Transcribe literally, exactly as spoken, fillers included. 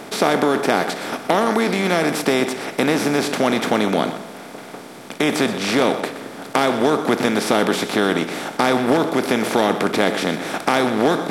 cyber attacks. Aren't we the United States, and isn't this twenty twenty-one? It's a joke. I work within the cybersecurity. I work within fraud protection. I work